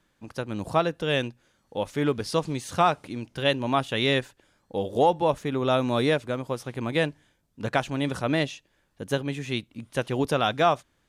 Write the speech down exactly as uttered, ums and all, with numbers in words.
קצת מנוחה לטרנד, או אפילו בסוף משחק, עם טרנד ממש עייף, או רובו אפילו אולי הוא עייף, גם יכול לשחק עם מגן, דקה שמונים וחמש, אתה צריך מישהו שקצת ירוץ על האגף,